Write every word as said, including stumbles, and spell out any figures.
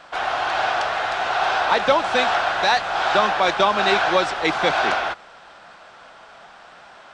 I don't think that dunk by Dominique was a fifty.